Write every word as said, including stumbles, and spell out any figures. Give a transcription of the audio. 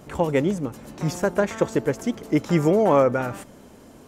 micro-organismes qui s'attachent sur ces plastiques et qui vont euh, bah,